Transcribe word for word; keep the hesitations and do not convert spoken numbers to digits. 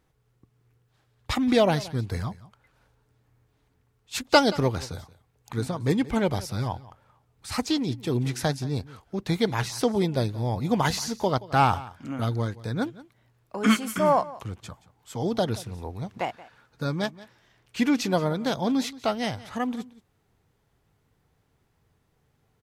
판별하시면 돼요. 식당에 들어갔어요. 그래서 메뉴판을 봤어요. 사진이 있죠. 음식 사진이. 오, 되게 맛있어 보인다, 이거. 이거 맛있을 것 같다. 라고 할 때는 오이시소. 그렇죠. 소우다를 쓰는 거고요. 네. 그 다음에 길을 지나가는데 어느 식당에 사람들이